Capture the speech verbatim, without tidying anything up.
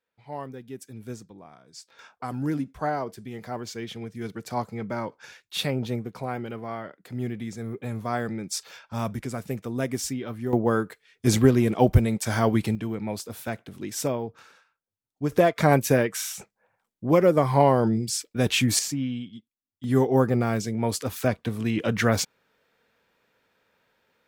harm that gets invisibilized. I'm really proud to be in conversation with you as we're talking about changing the climate of our communities and environments, uh, because I think the legacy of your work is really an opening to how we can do it most effectively. So with that context, what are the harms that you see your organizing most effectively addressing?